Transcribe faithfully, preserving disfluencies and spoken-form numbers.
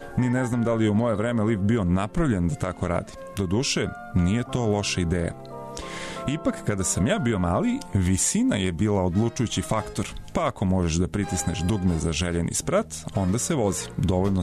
Ni ne znam da li je u moje vreme lift bio napravljen da tako radi. Doduše, nije to loša ideja. Ipak, kada sam ja bio mali, visina je bila odlučujući faktor, pa ako možeš da pritisneš dugme za željeni sprat, onda se vozi, dovoljno